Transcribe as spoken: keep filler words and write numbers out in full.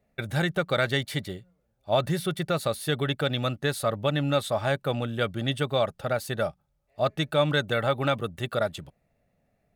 ନିର୍ଦ୍ଧାରିତ କରାଯାଇଛି ଯେ ଅଧିସୂଚିତ ଶସ୍ୟଗୁଡ଼ିକ ନିମନ୍ତେ ସର୍ବନିମ୍ନ ସହାୟକ ମୂଲ୍ୟ ବିନିଯୋଗ ଅର୍ଥରାଶିର ଅତିକମ୍‌ରେ ଦେଢ଼ଗୁଣା ବୃଦ୍ଧି କରାଯିବ ।